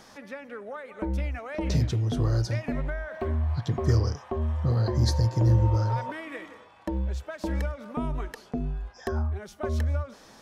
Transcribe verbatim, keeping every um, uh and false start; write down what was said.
Tension was rising. I can feel it. All right, he's thanking everybody. I mean it, especially those moments. Yeah. And especially those.